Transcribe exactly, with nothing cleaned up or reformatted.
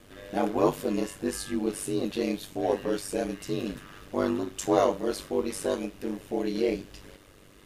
Now willfulness, this you would see in James four, verse seventeen, or in Luke twelve, verse forty-seven through forty-eight.